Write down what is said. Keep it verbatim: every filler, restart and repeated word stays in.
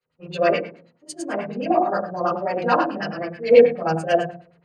enjoyed. This is my video art blog where I document my creative process